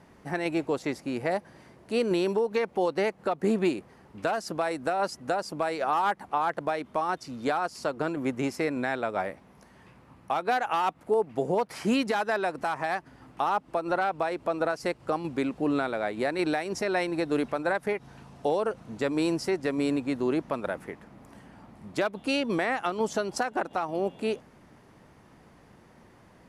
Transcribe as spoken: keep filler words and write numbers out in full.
कहने की कोशिश की है कि नींबू के पौधे कभी भी दस बाई दस, दस बाई आठ, आठ बाई पाँच या सघन विधि से न लगाएं। अगर आपको बहुत ही ज़्यादा लगता है, आप पंद्रह बाई पंद्रह से कम बिल्कुल ना लगाएं, यानी लाइन से लाइन की दूरी पंद्रह फीट और ज़मीन से ज़मीन की दूरी पंद्रह फीट। जबकि मैं अनुशंसा करता हूं कि